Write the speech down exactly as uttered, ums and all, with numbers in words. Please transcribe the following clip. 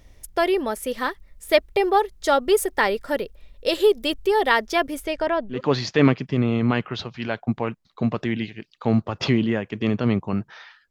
ସ୍ତରି ମସିହା ସେପ୍ଟେମ୍ବର ଚବିଶ ତାରିଖରେ ଏହି ଦ୍ୱିତୀୟ ରାଜ୍ୟାଭିଷେକର l'ecosistema che tiene Microsoft y la compa- compatibil- compatibilidad que tiene también con